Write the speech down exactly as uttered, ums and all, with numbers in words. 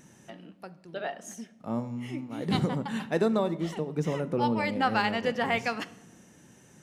Pagtulong. The best. Um, I don't, I don't know. Gusto, gusto ko lang tulungan. Awkward na ba? Nadyajahe ka ba?